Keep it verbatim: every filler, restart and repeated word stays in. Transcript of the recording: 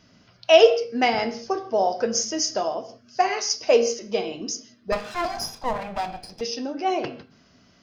Eight-man football consists of fast-paced games with higher scoring than the traditional game.